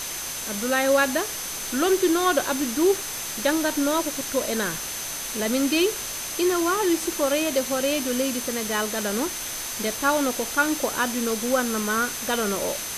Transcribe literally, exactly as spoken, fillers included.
Abdoulaye Wade lomtinoɗo Abdou Diouf jangatno ko to ena Lamine Gueye ina wawi siforede horejo leydi Sénégal gadano nde tawno ko kanko ardino gouvernement gadano o